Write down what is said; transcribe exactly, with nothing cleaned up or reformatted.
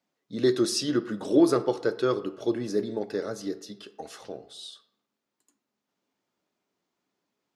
Il est aussi le plus gros importateur de produits alimentaires asiatiques en France.